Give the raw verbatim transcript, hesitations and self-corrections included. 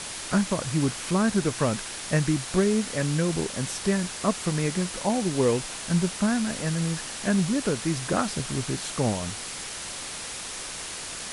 I thought he would fly to the front and be brave and noble and stand up for me against all the world and defy my enemies and wither these gossips with his scorn.